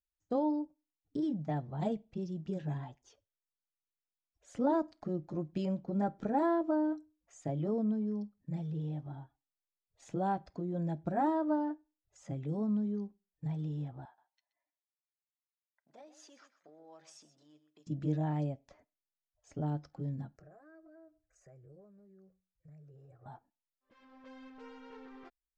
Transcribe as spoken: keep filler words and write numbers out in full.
стол и давай перебирать. Сладкую крупинку направо, соленую налево. Сладкую направо, соленую налево. До сих пор сидит, перебирает. Сладкую направо, соленую налево.